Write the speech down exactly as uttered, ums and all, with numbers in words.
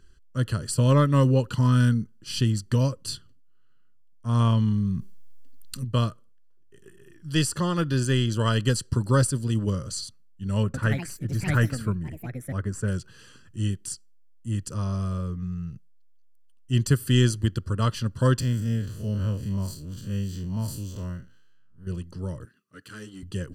Okay, so I don't know what kind she's got, um, but this kind of disease, right, it gets progressively worse. You know, it, it takes, it, it just takes, takes from you, like it, like it says. It, it um, interferes with the production of protein. Muscles don't really grow. Okay, you get